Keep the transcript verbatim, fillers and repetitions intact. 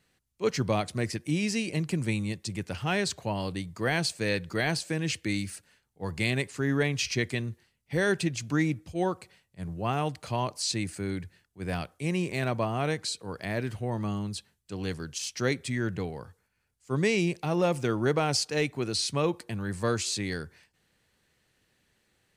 ButcherBox makes it easy and convenient to get the highest quality grass-fed, grass-finished beef, organic free-range chicken, heritage breed pork, and wild-caught seafood without any antibiotics or added hormones, delivered straight to your door. For me, I love their ribeye steak with a smoke and reverse sear.